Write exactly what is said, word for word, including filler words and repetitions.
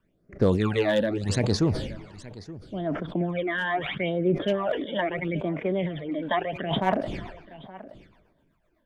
edo geurea erabil dezakezu. Bueno, pues como bien has eh, dicho, la verdad que la intención es eso, intentar retrasar, retrasar